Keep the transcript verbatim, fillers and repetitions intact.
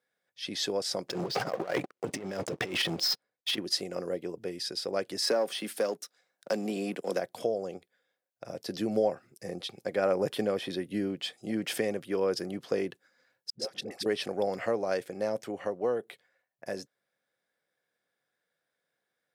she saw something was not right with the amount of patients she was seeing on a regular basis. So like yourself, she felt a need or that calling uh, to do more. And I got to let you know, she's a huge, huge fan of yours, and you played such an inspirational role in her life. And now through her work as